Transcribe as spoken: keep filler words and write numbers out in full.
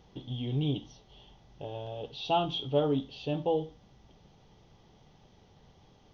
you need. Uh, sounds very simple,